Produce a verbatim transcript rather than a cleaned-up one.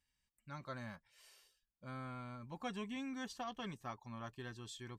なんかね、うーん、僕はジョギングした後にさ、このラッキーラジオ収録